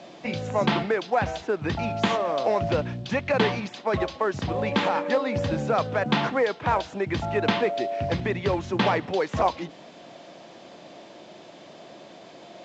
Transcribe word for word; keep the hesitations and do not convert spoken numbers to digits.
From the Midwest to the East, uh. on the dick of the East for your first release. Ha. Your lease is up at the crib house, niggas get evicted, and videos of white boys talking.